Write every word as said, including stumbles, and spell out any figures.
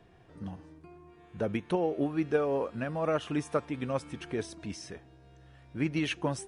No. Da bi to uvideo, ne moraš listati gnostičke spise. Vidiš konstantno